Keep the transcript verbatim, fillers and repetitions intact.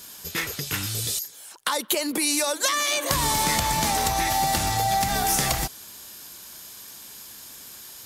I can be your lighthouse.